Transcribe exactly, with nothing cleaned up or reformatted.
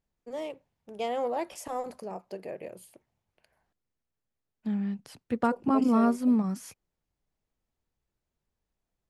genel olarak SoundCloud'da görüyorsun. Evet. Bir Çok bakmam lazım başarılı. mı aslında?